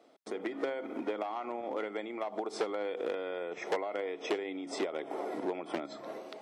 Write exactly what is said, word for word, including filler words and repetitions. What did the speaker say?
De la anul revenim la bursele școlare cele inițiale. Vă mulțumesc.